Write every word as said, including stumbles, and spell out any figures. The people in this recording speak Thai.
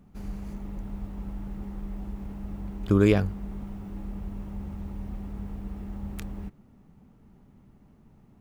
ดูหรือยัง